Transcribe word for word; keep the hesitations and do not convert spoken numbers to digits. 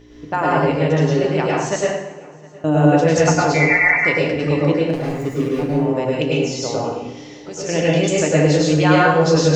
L'Italia che viaggia delle piazze Uh, c'è stato tecnico che deve muovere e tensioni. Questa è una richiesta che adesso vediamo